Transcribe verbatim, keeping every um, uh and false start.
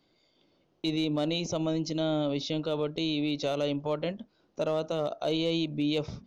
ఇది మనీ సంబంధించిన విషయం కాబట్టి ఇవి చాలా ఇంపార్టెంట్. తర్వాత ఐఐబిఎఫ్